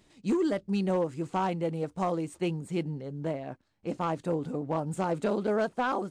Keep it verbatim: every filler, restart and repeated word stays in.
You let me know if you find any of Polly's things hidden in there. If I've told her once, I've told her a thousand.